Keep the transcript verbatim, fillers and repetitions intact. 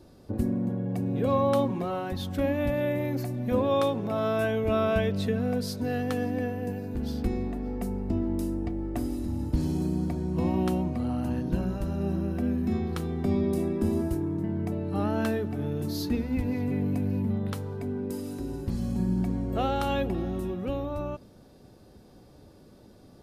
You're my strength, you're my righteousness. All my life I will seek, I will run.